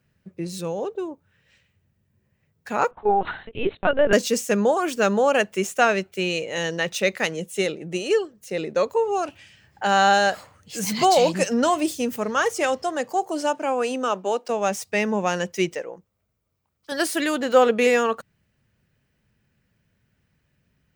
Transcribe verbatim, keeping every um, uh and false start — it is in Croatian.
epizodu kako ispada da će se možda morati staviti na čekanje cijeli deal, cijeli dogovor, uh, zbog novih informacija o tome koliko zapravo ima botova, spamova na Twitteru. Onda su ljudi dole bili ono